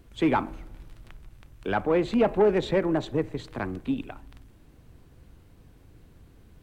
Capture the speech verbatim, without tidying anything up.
Sigamos. La poesía puede ser unas veces tranquila.